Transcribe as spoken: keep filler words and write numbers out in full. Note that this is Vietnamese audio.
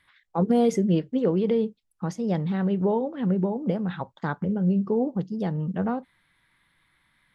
Họ mê sự nghiệp, ví dụ như đi, họ sẽ dành hai mươi bốn, hai mươi bốn để mà học tập, để mà nghiên cứu, họ chỉ dành đó đó